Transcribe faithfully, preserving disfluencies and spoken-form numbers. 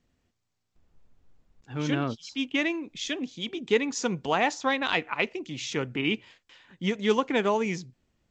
Who shouldn't knows? He be getting, shouldn't he be getting some blasts right now? I, I think he should be. You, you're looking at all these